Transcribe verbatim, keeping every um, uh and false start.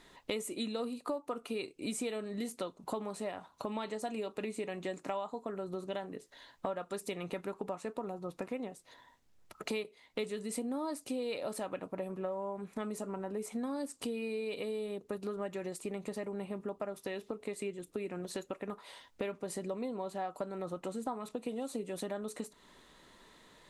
Es ilógico porque hicieron, listo, como sea, como haya salido, pero hicieron ya el trabajo con los dos grandes. Ahora pues tienen que preocuparse por las dos pequeñas. Porque ellos dicen, no, es que, o sea, bueno, por ejemplo, a mis hermanas le dicen, no, es que eh, pues los mayores tienen que ser un ejemplo para ustedes porque si ellos pudieron, ustedes, ¿por qué no? Pero pues es lo mismo, o sea, cuando nosotros estábamos pequeños, ellos eran los que